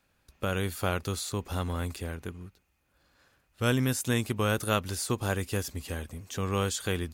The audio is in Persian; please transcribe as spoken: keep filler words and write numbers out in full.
برای فردا صبح هماهنگ کرده بود. ولی مثل اینکه باید قبل صبح حرکت میکردیم چون راهش خیلی